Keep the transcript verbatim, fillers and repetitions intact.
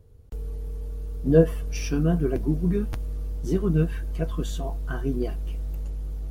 neuf chemin de la Gourgue, zéro neuf, quatre cents à Rignac